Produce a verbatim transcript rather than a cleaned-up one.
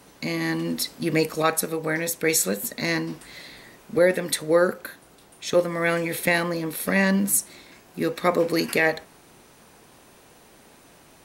and you make lots of awareness bracelets and wear them to work, show them around your family and friends, you'll probably get